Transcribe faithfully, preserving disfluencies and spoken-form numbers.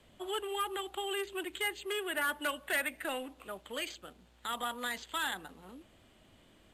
I wouldn't want no policeman to catch me without no petticoat. No policeman? How about a nice fireman, huh?